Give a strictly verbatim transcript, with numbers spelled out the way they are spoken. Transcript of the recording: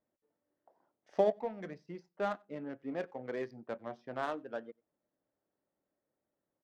Fou congressista en el primer Congrés Internacional de la Llengua.